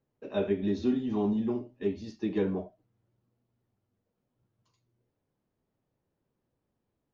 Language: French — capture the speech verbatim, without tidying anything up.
Avec les olives en nylon existe également.